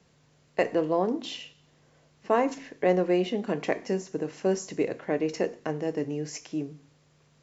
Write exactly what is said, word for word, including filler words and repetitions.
At the launch, five renovation contractors were the first to be accredited under the new scheme